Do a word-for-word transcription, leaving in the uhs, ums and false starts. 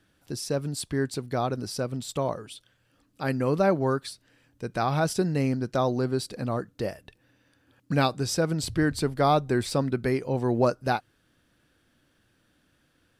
the seven spirits of God and the seven stars. I know thy works, that thou hast a name, that thou livest and art dead. Now, the seven spirits of God, there's some debate over what that